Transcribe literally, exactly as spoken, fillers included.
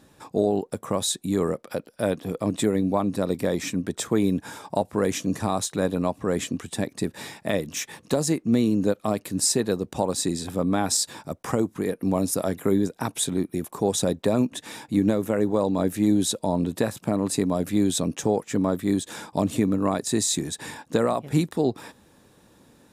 all across Europe at, at, uh, during one delegation between Operation Cast Lead and Operation Protective Edge. Does it mean that I consider the policies of Hamas appropriate and ones that I agree with? Absolutely. Of course I don't. You know very well my views on the death penalty, my views on torture, my views on human rights issues. There are people